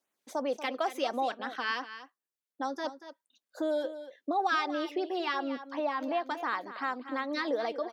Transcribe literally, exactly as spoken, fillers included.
สวีทกันก็เสียหมดนะคะน้องจะคือเมื่อวานนี้พี่พยายามพยายามเรียกประสานทางพนักงานหรืออะไรก็